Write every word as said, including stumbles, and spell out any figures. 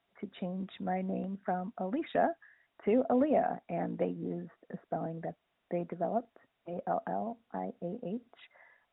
to change my name from Alicia to Aaliyah, and they used a spelling that they developed, A L L I A H,